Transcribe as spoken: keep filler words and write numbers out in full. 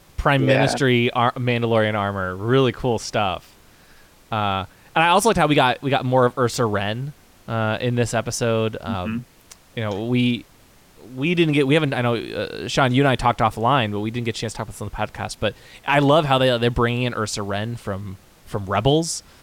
Prime yeah. Ministry ar- Mandalorian armor. Really cool stuff. Uh, and I also liked how we got we got more of Ursa Wren uh, in this episode. Um, mm-hmm. You know, we we didn't get we haven't. I know uh, Sean, you and I talked offline, but we didn't get a chance to talk about this on the podcast. But I love how they they're bringing in Ursa Wren from from Rebels.